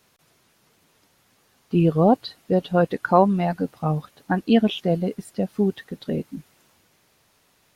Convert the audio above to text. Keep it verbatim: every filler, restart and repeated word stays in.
Die Rod wird heute kaum mehr gebraucht, an ihre Stelle ist der Foot getreten.